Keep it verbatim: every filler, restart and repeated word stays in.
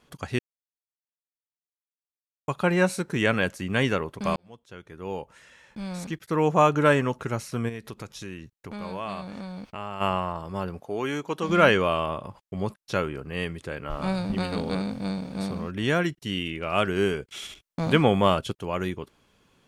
とか、へ分かりやすく嫌なやついないだろうとか思っちゃうけど、うん、スキップとローファーぐらいのクラスメイトたちとかは、うんうんうん、ああまあでもこういうことぐらいは思っちゃうよね、うん、みたいな意味の、うんうんうんうん、そのリアリティがある、うん、でもまあちょっと悪いこと